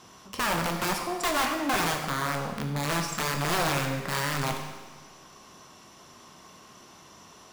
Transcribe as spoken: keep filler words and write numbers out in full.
Ciao, Tomás, 혼자가 힘나니까, 뭐였어, 뭐였는가,